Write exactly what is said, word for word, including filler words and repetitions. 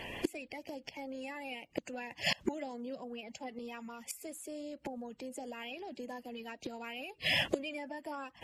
စိတ်တက်ခတ်ခံနေရတဲ့အတွက်မိုးတော်မျိုးအဝင်အထွက်နေရာမှာစစ်ဆေးပုံမတင်ဆက်လာတယ်လို့ဒေသခံတွေကပြောပါတယ်။ဦးနေဘက်က